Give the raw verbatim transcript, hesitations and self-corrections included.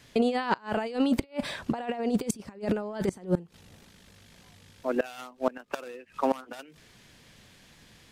Bienvenida a Radio Mitre. Bárbara Benítez y Javier Novoa te saludan. Hola, buenas tardes, ¿cómo andan?